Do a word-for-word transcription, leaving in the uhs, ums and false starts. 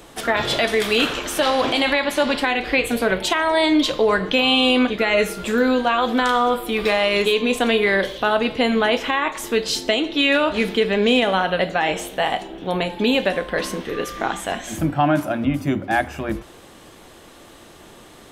Scratch every week. So in every episode we try to create some sort of challenge or game. You guys drew Loudmouth, you guys gave me some of your bobby pin life hacks, which thank you. You've given me a lot of advice that will make me a better person through this process. Some comments on YouTube actually